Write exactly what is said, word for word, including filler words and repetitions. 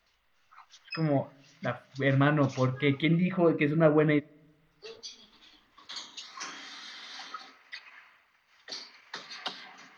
Es como, la, hermano, ¿por qué? ¿Quién dijo que es una buena idea?